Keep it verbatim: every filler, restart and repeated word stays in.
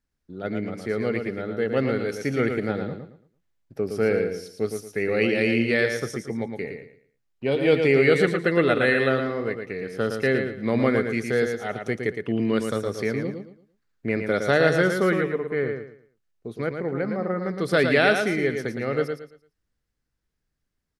la animación original de, bueno, el estilo original, ¿no? Entonces, pues te digo, ahí, ahí ya es así como que, yo, yo te digo, yo siempre tengo la regla, ¿no? De que, ¿sabes qué? No monetices arte que tú no estás haciendo. Mientras hagas eso, yo creo que, pues no hay problema realmente. O sea, ya si el señor es